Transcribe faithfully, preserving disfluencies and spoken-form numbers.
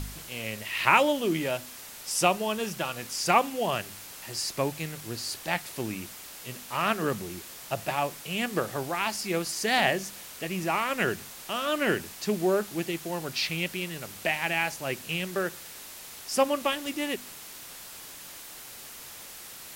And hallelujah, someone has done it. Someone has spoken respectfully and honorably about Amber. Horacio says that he's honored, honored to work with a former champion and a badass like Amber. Someone finally did it.